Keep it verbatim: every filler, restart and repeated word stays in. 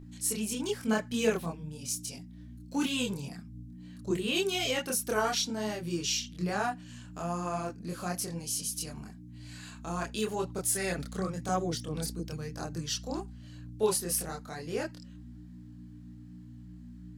Среди них на первом месте курение. Курение – это страшная вещь для э, дыхательной системы. Э, и вот пациент, кроме того, что он испытывает одышку, после сорока лет